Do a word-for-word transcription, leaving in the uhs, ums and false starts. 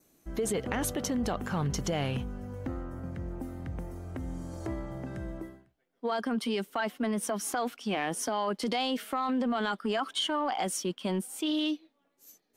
Visit asperton dot com today. Welcome to your five minutes of self-care. So today from the Monaco Yacht Show, as you can see,